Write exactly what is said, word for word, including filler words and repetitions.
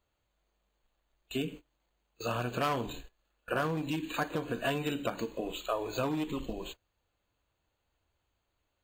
اوكي ظهرت راوند. راوند دي بتتحكم في الانجل بتاعت القوس او زاوية القوس.